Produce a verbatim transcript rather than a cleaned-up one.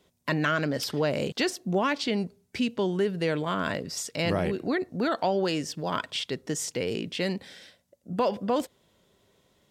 anonymous way. Just watching people live their lives. And right. we, we're we're always watched at this stage. And both both